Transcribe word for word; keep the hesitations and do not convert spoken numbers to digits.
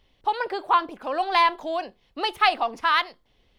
เพราะมันคือความผิดของโรงแรมคุณไม่ใช่ของฉัน